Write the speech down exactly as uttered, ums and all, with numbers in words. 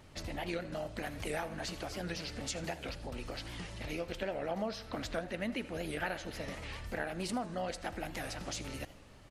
El escenario no plantea una situación de suspensión de actos públicos. Ya le digo que esto lo evaluamos constantemente y puede llegar a suceder, pero ahora mismo no está planteada esa posibilidad.